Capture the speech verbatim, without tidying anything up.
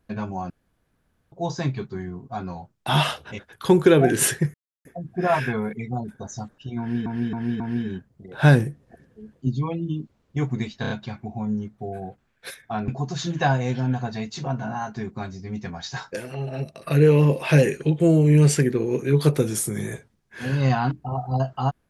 間もあの高校選挙という、あの、あ、え、コンクラベコです。ンクラーベを描いた作品を見、見、見、見に行って、はい。非常によくできた脚本に、こう、あの、今年見た映画の中じゃ一番だなという感じで見てました。いやーあれは、はい。僕も見ましたけど、よかったですね。ええあ、あ、あ、